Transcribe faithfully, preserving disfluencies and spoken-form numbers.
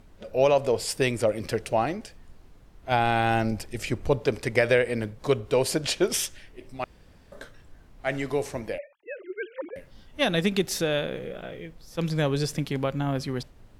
All of those things are intertwined. And if you put them together in a good dosages, it might work. And you go from there. Yeah, and I think it's uh, something that I was just thinking about now as you were